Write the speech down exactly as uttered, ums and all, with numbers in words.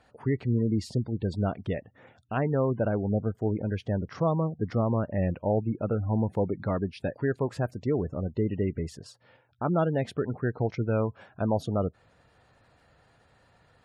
queer community simply does not get. I know that I will never fully understand the trauma, the drama, and all the other homophobic garbage that queer folks have to deal with on a day-to-day basis. I'm not an expert in queer culture, though. I'm also not a...